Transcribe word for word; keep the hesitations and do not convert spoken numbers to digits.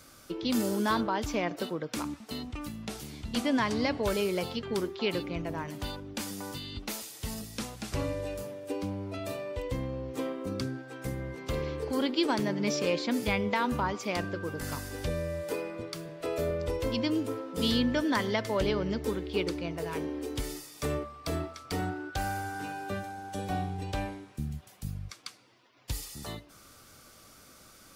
ഇതിലേക്ക് മൂന്നാം പാൽ ചേർത്ത് കൊടുക്കാം. ഇത് നല്ല പോലെ ഇളക്കി കുറുക്കിയെടുക്കേണ്ടതാണ്. കുറുകി വന്നതിന് ശേഷം രണ്ടാം പാൽ ചേർത്ത് കൊടുക്കാം. ഇതും വീണ്ടും നല്ല പോലെ ഒന്ന് കുറുക്കിയെടുക്കേണ്ടതാണ്.